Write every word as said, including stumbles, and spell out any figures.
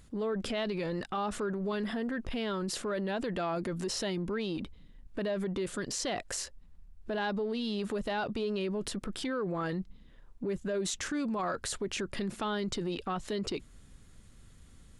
Lord Cadogan offered one hundred pounds for another dog of the same breed, but of a different sex. But I believe, without being able to procure one, with those true marks which are confined to the authentic